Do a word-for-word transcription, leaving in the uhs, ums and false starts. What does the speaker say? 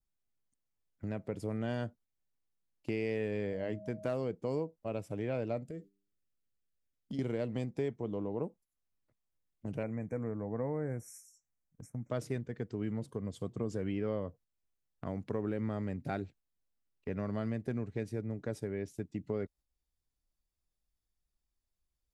Una persona que ha intentado de todo para salir adelante y realmente pues lo logró. Realmente lo logró. Es, es un paciente que tuvimos con nosotros debido a, a un problema mental, que normalmente en urgencias nunca se ve este tipo de